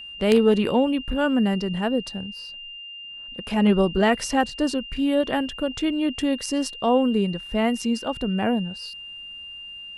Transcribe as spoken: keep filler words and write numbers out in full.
They were the only permanent inhabitants. The cannibal blacks had disappeared and continued to exist only in the fancies of the mariners.